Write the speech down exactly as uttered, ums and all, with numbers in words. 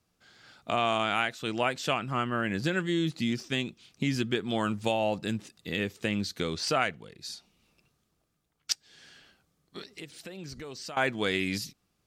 Uh, I actually like Schottenheimer in his interviews. Do you think he's a bit more involved in th- if things go sideways? If things go sideways,